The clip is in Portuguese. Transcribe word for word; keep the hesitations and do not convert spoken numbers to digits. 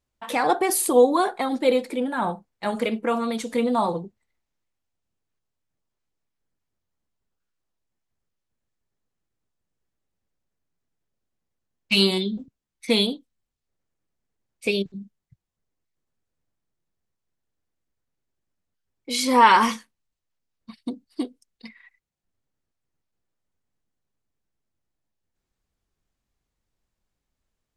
Aquela pessoa é um perito criminal. É um crime, provavelmente um criminólogo. Sim, sim, sim. Já.